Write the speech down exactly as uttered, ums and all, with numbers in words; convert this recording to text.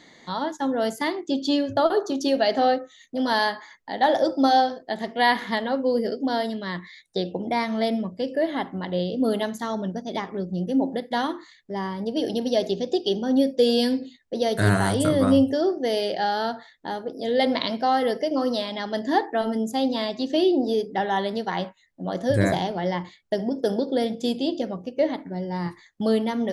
Đó, xong rồi sáng chiêu chiêu, tối chiêu chiêu vậy thôi. Nhưng mà đó là ước mơ. Thật ra nói vui thì ước mơ, nhưng mà chị cũng đang lên một cái kế hoạch mà để mười năm sau mình có thể đạt được những cái mục đích đó. Là như ví dụ như bây giờ chị phải tiết kiệm bao nhiêu tiền, bây giờ chị À, phải dạ uh, vâng. nghiên cứu về ờ, ờ, lên mạng coi được cái ngôi nhà nào mình thích, rồi mình xây nhà chi phí gì, đại loại là như vậy. Mọi thứ nó Dạ. sẽ gọi là từng bước từng bước lên chi tiết cho một cái kế hoạch gọi là mười năm nữa